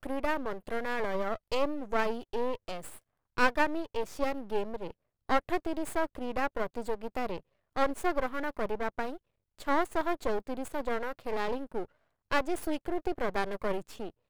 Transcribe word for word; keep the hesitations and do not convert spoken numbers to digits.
କ୍ରୀଡ଼ା ମନ୍ତ୍ରଣାଳୟ M Y A S ଆଗାମୀ ଏସିଆନ୍ ଗେମ୍‌ରେ ଅଠତିରିଶ କ୍ରୀଡ଼ା ପ୍ରତିଯୋଗିତାରେ ଅଂଶଗ୍ରହଣ କରିବା ପାଇଁ ଛଅଶହ ଚଉତିରିଶ ଜଣ ଖେଳାଳିଙ୍କୁ ଆଜି ସ୍ୱୀକୃତି ପ୍ରଦାନ କରିଛି।